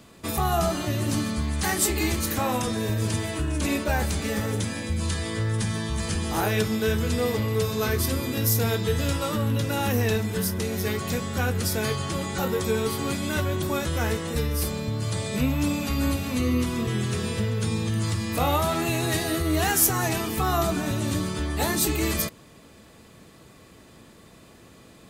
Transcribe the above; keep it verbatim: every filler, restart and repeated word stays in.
Falling, and she keeps calling me back again. I have never known the likes of this. I've been alone and I have missed things I kept out of sight, but other girls were never quite like this. Mm-hmm. Falling, yes I am falling, and she keeps